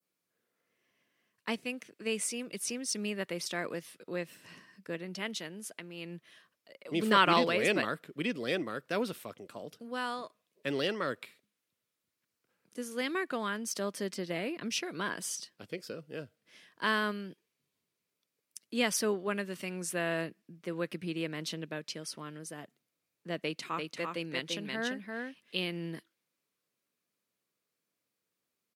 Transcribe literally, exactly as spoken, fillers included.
I think they seem, it seems to me that they start with, with good intentions. I mean, I mean not we always. Did Landmark. But we did Landmark. That was a fucking cult. Well. And Landmark. Does Landmark go on still to today? I'm sure it must. I think so, yeah. Um, yeah, so one of the things the the Wikipedia mentioned about Teal Swan was that that they talked, they talked that they mentioned her, her in